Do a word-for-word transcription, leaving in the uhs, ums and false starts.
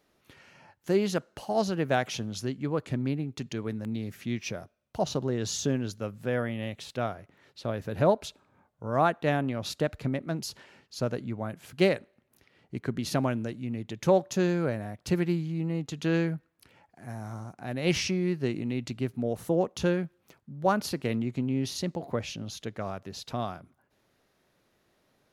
These are positive actions that you are committing to do in the near future, possibly as soon as the very next day. So if it helps, write down your step commitments so that you won't forget. It could be someone that you need to talk to, an activity you need to do, uh, an issue that you need to give more thought to. Once again, you can use simple questions to guide this time.